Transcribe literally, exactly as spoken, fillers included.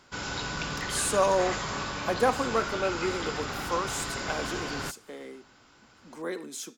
So I definitely recommend reading the book first, as it is a greatly